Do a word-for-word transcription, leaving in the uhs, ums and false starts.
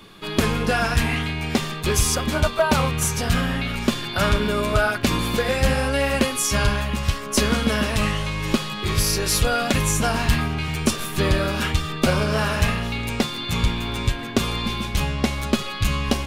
And I, there's something about this time, I know I can feel it inside tonight. Is this what it's like to feel alive?